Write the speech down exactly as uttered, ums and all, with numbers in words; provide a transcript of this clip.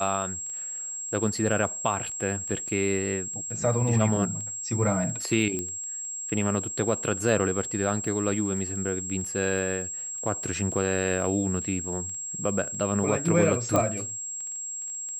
da considerare a parte, perché È stato un diciamo unicum, sicuramente. sì, finivano tutte quattro a zero le partite, anche con la Juve mi sembra che vinse quattro cinque a uno tipo. Vabbè, davano Con la quattro Juve gol era a allo tutti. stadio.